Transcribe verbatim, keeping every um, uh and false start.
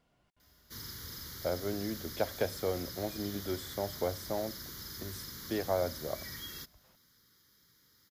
Avenue de Carcassonne, onze mille deux cent soixante Esperanza